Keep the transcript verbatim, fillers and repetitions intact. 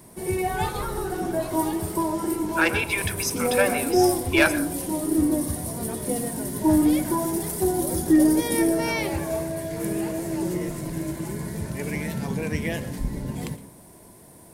I need you to be spontaneous, yes? I'm gonna get